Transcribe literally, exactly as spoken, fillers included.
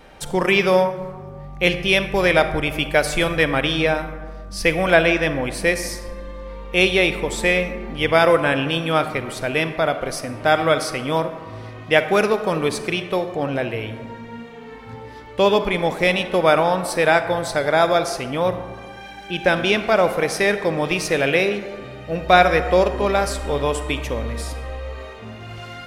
Transcurrido el tiempo de la purificación de María, según la ley de Moisés, ella y José llevaron al niño a Jerusalén para presentarlo al Señor, de acuerdo con lo escrito con la ley. Todo primogénito varón será consagrado al Señor, y también para ofrecer, como dice la ley, un par de tórtolas o dos pichones.